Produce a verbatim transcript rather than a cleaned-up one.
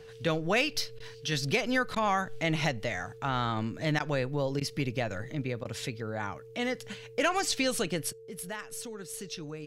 Don't wait. Just get in your car and head there. Um, and that way we'll at least be together and be able to figure it out. And it, it almost feels like it's, it's that sort of situation.